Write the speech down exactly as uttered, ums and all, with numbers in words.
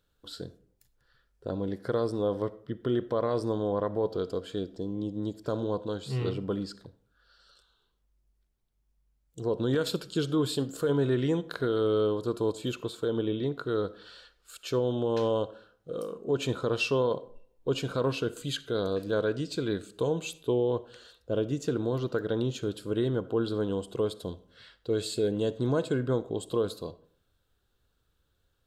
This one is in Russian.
Там или к разному, или по-разному работают вообще, это не, не к тому относится mm. даже близко. Вот, но я все-таки жду Family Link, вот эту вот фишку с Family Link, в чем очень хорошо, очень хорошая фишка для родителей в том, что родитель может ограничивать время пользования устройством. То есть не отнимать у ребенка устройство,